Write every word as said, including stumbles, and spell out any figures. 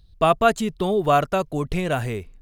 पापाची तॊं वार्ता कोठें राहॆ.